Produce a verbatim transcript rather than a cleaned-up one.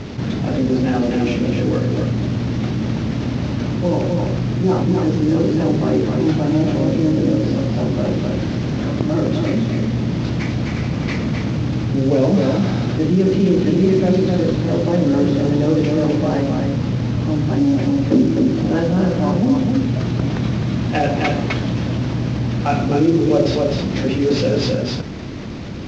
I think there's an allegation that they were. Well, well, yeah, yeah, it's no, no right, right, financial agenda of some right, Well, well, the D O T, the D O T is clarifying MERS, and the note is clarified by home financial. That's not a problem. At, at, I believe what, what Trujillo says, says.